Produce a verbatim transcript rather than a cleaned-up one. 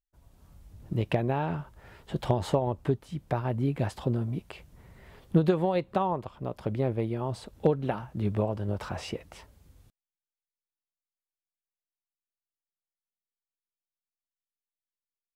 des canards se transforme en petit paradis gastronomique. Nous devons étendre notre bienveillance au-delà du bord de notre assiette.